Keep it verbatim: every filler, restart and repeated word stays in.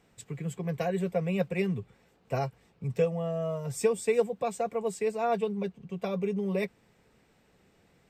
porque nos comentários eu também aprendo, tá? Então, uh, se eu sei, eu vou passar para vocês. Ah, John, mas tu tá abrindo um leque